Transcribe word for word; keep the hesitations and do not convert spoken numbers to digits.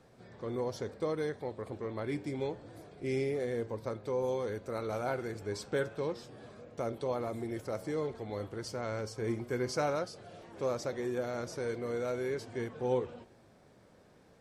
con nuevos sectores, como por ejemplo el marítimo, y eh, por tanto eh, trasladar desde expertos, tanto a la administración como a empresas eh, interesadas, todas aquellas eh, novedades que por